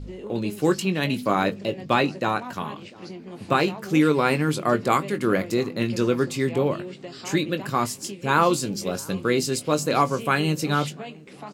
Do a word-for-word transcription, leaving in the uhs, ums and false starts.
Only fourteen ninety-five at Byte dot com. Byte clear liners are doctor-directed and delivered to your door. Treatment costs thousands less than braces, plus they offer financing options.